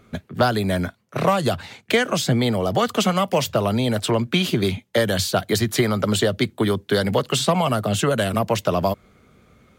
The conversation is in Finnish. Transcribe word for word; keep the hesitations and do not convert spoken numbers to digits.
välinen raja. Kerro se minulle. Voitko sä napostella niin, että sulla on pihvi edessä ja sitten siinä on tämmöisiä pikkujuttuja, niin voitko sä samaan aikaan syödä ja napostella vaan